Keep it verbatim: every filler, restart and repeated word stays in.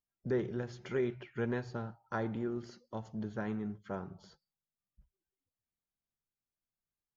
They illustrate Renaissance ideals of design in France.